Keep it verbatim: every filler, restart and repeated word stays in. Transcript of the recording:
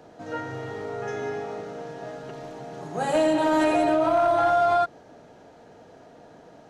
When I know